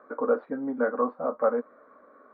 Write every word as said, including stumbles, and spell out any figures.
La curación milagrosa aparece